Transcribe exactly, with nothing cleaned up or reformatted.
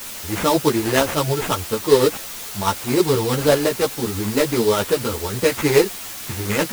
दिसांव पडिल्ले आसा म्हूण सांगतकच मातये भरवण जाल्ल्या त्या पुर्विल्ल्या देवळाच्या दरवंट्याचेर जिणेंत